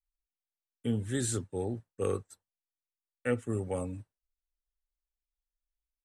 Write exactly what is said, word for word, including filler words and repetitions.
invisible, but everyone